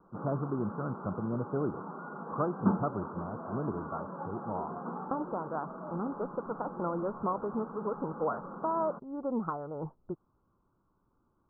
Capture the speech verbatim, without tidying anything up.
Casualty Insurance Company and affiliates. Price and coverage match limited by state law. I'm Sandra, and I'm just the professional your small business was looking for. But you didn't hire me.